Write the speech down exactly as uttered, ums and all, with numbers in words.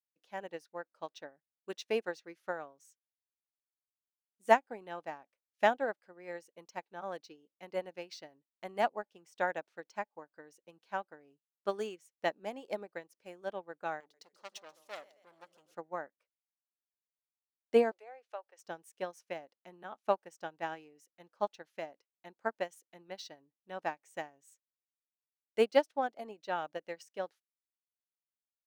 Canada's work culture, which favors referrals. Zachary Novak, founder of Careers in Technology and Innovation, a networking startup for tech workers in Calgary, believes that many immigrants pay little regard to cultural fit when looking for work. They are very focused on skills fit and not focused on values and culture fit and purpose and mission, Novak says. They just want any job that they're skilled for.